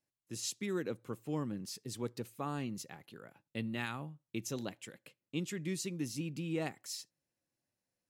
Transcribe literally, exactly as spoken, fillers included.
The spirit of performance is what defines Acura, and now it's electric. Introducing the Z D X.